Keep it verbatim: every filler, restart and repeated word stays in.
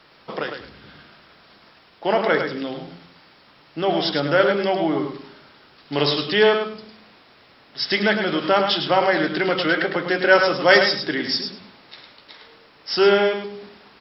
проекти. Какво направихте много? Много скандали, много мръсотия. Стигнахме до там, че двама или трима човека, пък те трябва да са двайсет трийсет, са